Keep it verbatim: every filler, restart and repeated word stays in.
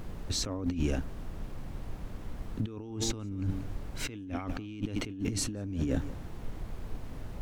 السعودية. دروس في العقيدة الإسلامية.